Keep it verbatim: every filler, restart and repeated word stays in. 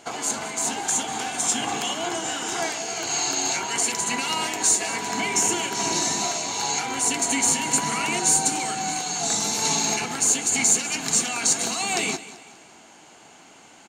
Sebastian Muller. Number sixty-nine, Shaq Mason. Number sixty-six, Brian Stewart. Number sixty-seven, Josh Klein.